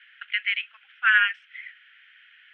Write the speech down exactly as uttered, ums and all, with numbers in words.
aprenderem como faz.